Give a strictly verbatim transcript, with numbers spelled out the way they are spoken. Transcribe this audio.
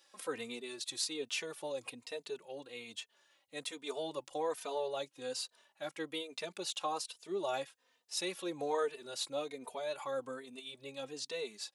comforting it is to see a cheerful and contented old age, and to behold a poor fellow like this, after being tempest-tossed through life, safely moored in a snug and quiet harbor in the evening of his days.